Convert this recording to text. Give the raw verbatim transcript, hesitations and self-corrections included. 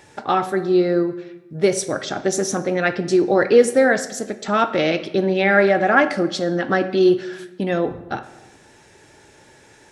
offer you this workshop. This is something that I could do. Or is there a specific topic in the area that I coach in that might be, you know, uh,